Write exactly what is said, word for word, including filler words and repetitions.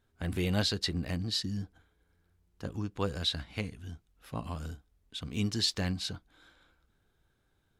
Han vender sig til den anden side. Der udbreder sig havet for øjet, som intet standser.